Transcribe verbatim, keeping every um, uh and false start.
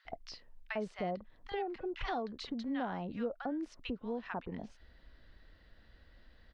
I said that I am compelled to deny your unspeakable happiness.